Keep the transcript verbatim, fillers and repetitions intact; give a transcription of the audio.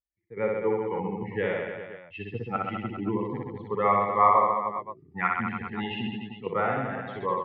které vedou k tomu, že, že se snaží tu půdu vlastně hospodářovávat nějakým šetrnějším způsobem, ne třeba